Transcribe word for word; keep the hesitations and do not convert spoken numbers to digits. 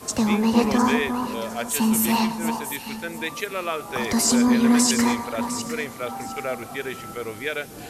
de acest serviciu trebuie să discutăm de celelalte elemente de infrastructură, infrastructura rutieră și feroviară,